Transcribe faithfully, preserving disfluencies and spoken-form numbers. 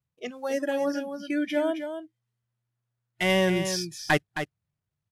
in a way that I wasn't huge on. And I, I